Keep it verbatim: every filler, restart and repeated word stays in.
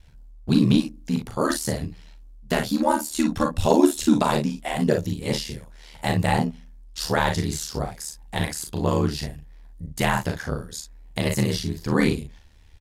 we meet the person that he wants to propose to by the end of the issue. And then tragedy strikes, an explosion, death occurs, and it's in issue three